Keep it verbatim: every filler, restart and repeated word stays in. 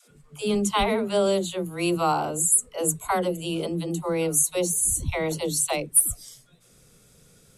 The entire village of Rivaz is part of the inventory of Swiss heritage sites.